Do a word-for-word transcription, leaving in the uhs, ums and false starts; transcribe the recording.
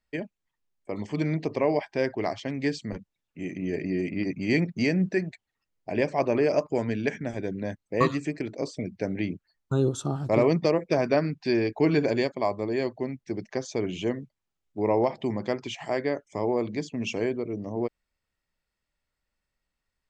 فالمفروض ان انت تروح تاكل عشان جسمك ي- ي- ي- ي- ينتج الياف عضليه اقوى من اللي احنا هدمناها. فهي دي صح. فكره اصلا التمرين. ايوه صح كده. فلو انت رحت هدمت كل الالياف العضليه وكنت بتكسر الجيم وروحت وما اكلتش حاجه، فهو الجسم مش هيقدر ان هو